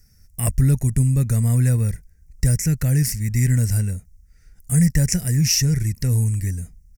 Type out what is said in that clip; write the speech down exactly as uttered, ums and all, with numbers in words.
आपलं कुटुंब गमावल्यावर त्याचं काळीज विदीर्ण झालं आणि त्याचं आयुष्य रितं होऊन गेलं.